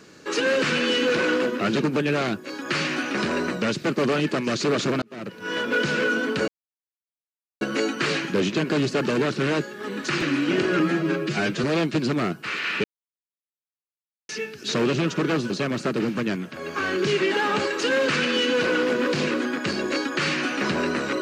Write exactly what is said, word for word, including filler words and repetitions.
Ens acompanyarà Desperta de nit amb la seva segona part. Desitjant que hagi estat del vostre dret. Ens veurem fins demà. Salutacions cordials, us hem estat acompanyant.